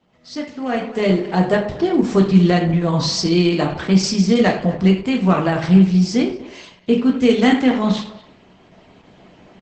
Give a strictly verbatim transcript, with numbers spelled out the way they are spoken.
Cette loi est-elle adaptée ou faut-il la nuancer, la préciser, la compléter, voire la réviser? Écoutez l'intervention